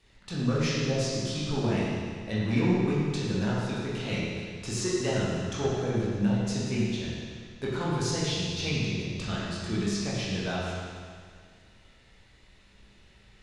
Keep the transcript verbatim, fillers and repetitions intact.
To motion us to keep away, and we all went to the mouth of the cave to sit down and talk over the Knights of Legion, the conversation changing at times to a discussion about